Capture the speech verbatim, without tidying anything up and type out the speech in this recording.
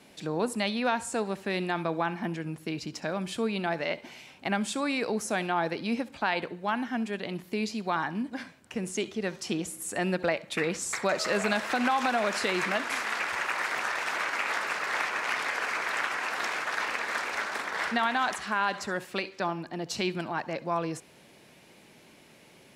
laws. Now, you are silver fern number one hundred thirty-two. I'm sure you know that. And I'm sure you also know that you have played one hundred thirty-one consecutive tests in the black dress, which is a phenomenal achievement. Now, I know it's hard to reflect on an achievement like that while you're